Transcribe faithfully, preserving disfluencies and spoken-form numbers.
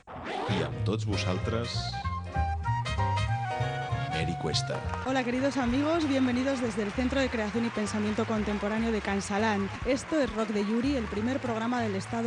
Y amb tots vosaltres, Mary Cuesta. Hola queridos amigos, bienvenidos desde el Centro de Creación y Pensamiento Contemporáneo de Cansalán. Esto es Rock de Yuri, el primer programa del Estado